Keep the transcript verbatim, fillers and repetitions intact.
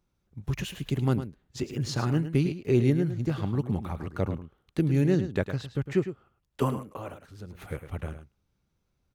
بہٕ چھس فکر مند ز انسانن پیٚیہ ایلینن ہنٛد حملک مقابلہٕ کرن تہٕ میٲنس ڈیکس پیٹھ چھ دۄن عٲرق زن پھٹان۔